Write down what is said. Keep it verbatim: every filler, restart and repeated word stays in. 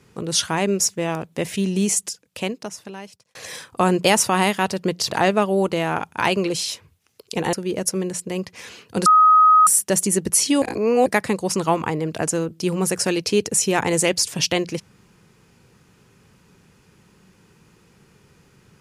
und des Schreibens. Wer, wer viel liest, kennt das vielleicht. Und er ist verheiratet mit Alvaro, der eigentlich, in so wie er zumindest denkt, und es dass diese Beziehung gar keinen großen Raum einnimmt. Also die Homosexualität ist hier eine selbstverständliche.